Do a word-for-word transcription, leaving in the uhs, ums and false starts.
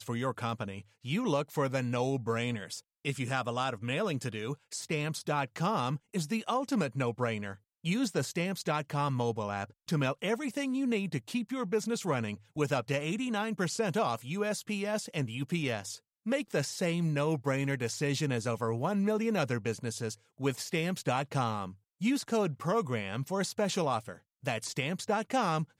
for your company, you look for the no-brainers. If you have a lot of mailing to do, Stamps dot com is the ultimate no-brainer. Use the Stamps dot com mobile app to mail everything you need to keep your business running with up to eighty-nine percent off U S P S and U P S. Make the same no-brainer decision as over one million other businesses with Stamps dot com. Use code PROGRAM for a special offer. That's Stamps dot com,